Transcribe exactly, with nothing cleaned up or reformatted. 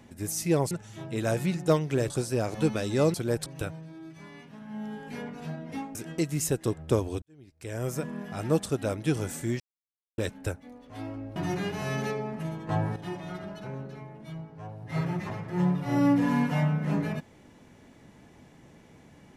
des sciences et la ville d'Angleterre et Arts de Bayonne se lettre et dix-sept octobre deux mille quinze à Notre-Dame du Refuge.